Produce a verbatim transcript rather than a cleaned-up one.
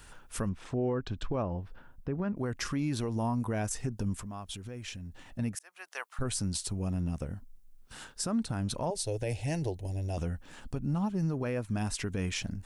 From four to twelve, they went where trees or long grass hid them from observation and exhibited their persons to one another. Sometimes also they handled one another, but not in the way of masturbation.